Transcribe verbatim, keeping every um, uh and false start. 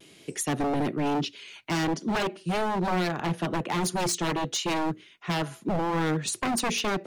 six, seven minute range. And like you, Laura, I felt like as we started to have more sponsorship